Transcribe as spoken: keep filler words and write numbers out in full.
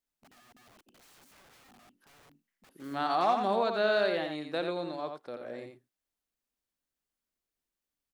ما اه ما هو ده يعني ده لونه اكتر اي.